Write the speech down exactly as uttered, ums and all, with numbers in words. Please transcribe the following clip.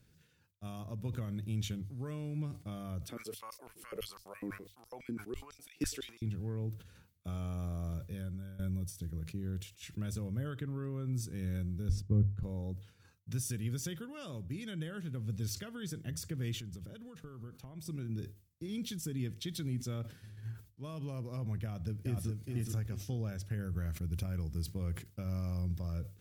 Uh, a book on ancient Rome, uh, tons of photos of Roman, Roman ruins, history of the ancient world. Uh, and then let's take a look here. Mesoamerican ruins, and this book called The City of the Sacred Well, being a narrative of the discoveries and excavations of Edward Herbert Thompson in the ancient city of Chichen Itza. Blah, blah, blah. Oh, my God. The, it's, the, it's, it's like a full-ass paragraph for the title of this book. Um, but